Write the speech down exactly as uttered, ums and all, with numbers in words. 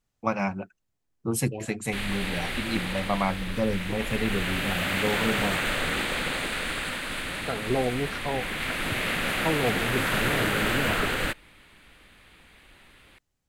ว่านานละรู้สึกเซ็งๆเบื่อๆอิ่มๆอะไรประมาณหนึ่งก็เลยไม่ค่อยได้ดูหนังโลกเลยมหนังโรงนี่เข้าเข้าโรงเป็นครั้งแรกเลยเนี่ย